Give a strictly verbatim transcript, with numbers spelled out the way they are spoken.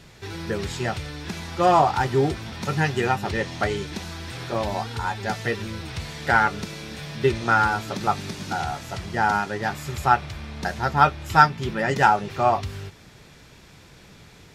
เบลเยียมก็อายุค่อนข้างเยอะสามสิบเอ็ดปีก็อาจจะเป็นการดึงมาสำหรับสัญญาระยะสั้นๆแต่ถ้าถ้าสร้างทีมระยะยาวนี่ก็